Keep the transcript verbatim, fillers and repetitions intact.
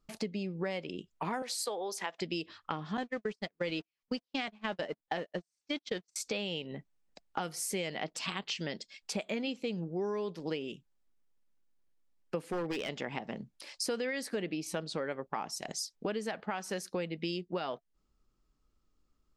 to be ready. Our souls have to be one hundred percent ready. We can't have a, a, a stitch of stain of sin, attachment to anything worldly before we enter heaven. So there is going to be some sort of a process. What is that process going to be? Well,